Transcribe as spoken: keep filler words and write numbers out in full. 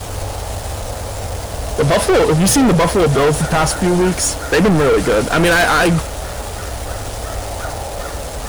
The Buffalo, have you seen the Buffalo Bills the past few weeks? They've been really good. I mean, I, I